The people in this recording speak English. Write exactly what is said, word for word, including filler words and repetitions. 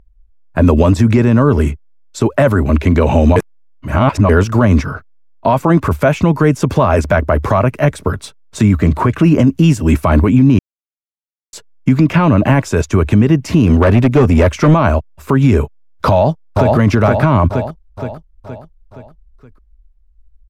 And the ones who get in early, so everyone can go home. There's Grainger, offering professional-grade supplies backed by product experts so you can quickly and easily find what you need. You can count on access to a committed team ready to go the extra mile for you. Call, click Grainger dot com. Click, click, click, click, click.